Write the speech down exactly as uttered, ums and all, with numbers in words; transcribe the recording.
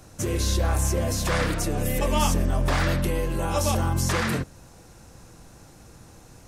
Dish shots, yeah, straight to the face, and I wanna get lost, I'm sick of